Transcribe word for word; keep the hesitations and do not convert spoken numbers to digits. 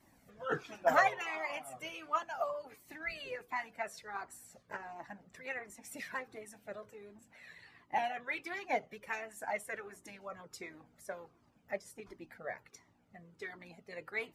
Hi there, it's day one oh three of Patty Kusturok's uh, three hundred sixty-five days of fiddle tunes, and I'm redoing it because I said it was day one oh two, so I just need to be correct. And Jeremy did a great